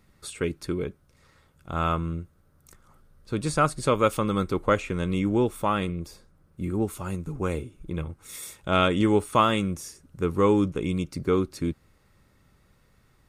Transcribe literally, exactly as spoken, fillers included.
straight to it. Um, so just ask yourself that fundamental question, and you will find you will find the way. You know, uh, you will find the road that you need to go to.